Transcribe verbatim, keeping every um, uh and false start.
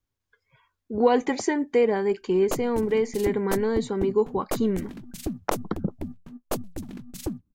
Walter se entera de que ese hombre es el hermano de su amigo Joaquim.